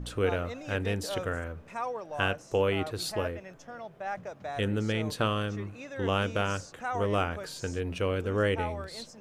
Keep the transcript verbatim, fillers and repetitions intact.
Twitter, and Instagram at Boy You to Sleep. In the meantime, lie back, relax, and enjoy the ratings.